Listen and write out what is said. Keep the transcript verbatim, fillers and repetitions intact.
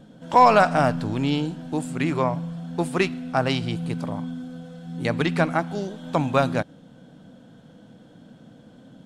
Qala atuni ufriga ufrik alaihi kitra. Ya, berikan aku tembaga.